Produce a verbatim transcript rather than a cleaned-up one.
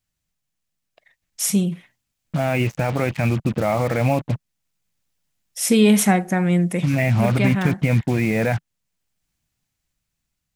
Sí, Ah, y estás aprovechando tu trabajo remoto. sí, exactamente. Mejor Porque, dicho, ajá, quien pudiera.